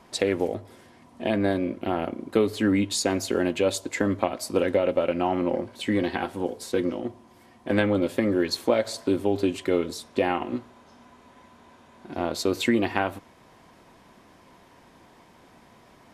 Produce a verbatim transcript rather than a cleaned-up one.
table and then um, go through each sensor and adjust the trim pot so that I got about a nominal three and a half volt signal. And then when the finger is flexed, the voltage goes down. Uh, so three and a half